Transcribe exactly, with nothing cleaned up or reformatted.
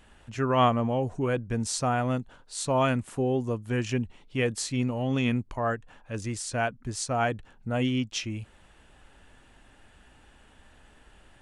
Geronimo, who had been silent, saw in full the vision he had seen only in part as he sat beside Naichi.